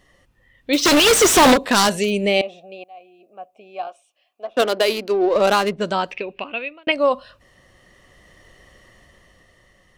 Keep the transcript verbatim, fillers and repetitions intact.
Više nisi samo Kazi, Nežnina i Matijas, znači ono da idu raditi zadatke u parovima, nego